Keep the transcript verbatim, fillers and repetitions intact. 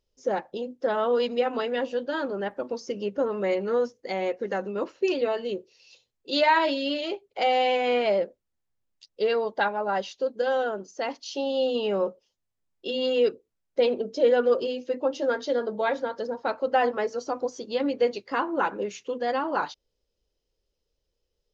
Então, e minha mãe me ajudando, né, para conseguir pelo menos é, cuidar do meu filho ali. E aí, é, eu estava lá estudando certinho e, tem, tirando, e fui continuando tirando boas notas na faculdade, mas eu só conseguia me dedicar lá, meu estudo era lá.